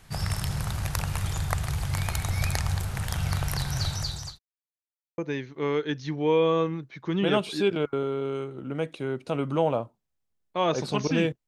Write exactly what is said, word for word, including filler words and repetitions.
Oh, Dave, euh, Eddie One, plus connu, Mais il y a... non, tu sais, le, le mec, euh, putain, le blanc là, Ah, avec son Sensual C. bonnet.